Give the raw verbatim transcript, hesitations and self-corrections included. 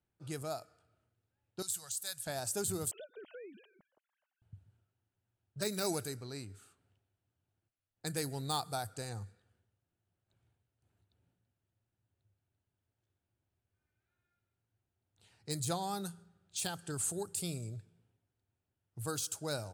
give up. Those who are steadfast, those who have, they know what they believe, and they will not back down. In John chapter fourteen, verse twelve,